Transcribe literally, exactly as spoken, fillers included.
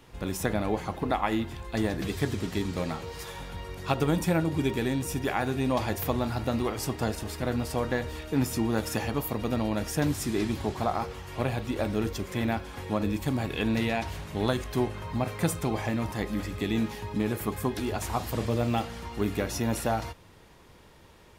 bal isagana waxa ku dhacay ayaan idinka dabageyn doonaa haddaba intaynaan u gudagelin sidii caadadiina ahayd fadlan haddaan ugu cusub tahay subscribe-na soo dheh in si wadaag saaxiibo far badan oo wanaagsan sida idinkoo kale ah hore haddii aad noola joogtayna waan idinka mahadcelinayaa like-to mar kasta waxay noo tahay dhiirigelin meelo fogfog iyo asxaab far badanna way gaarsiinaysaa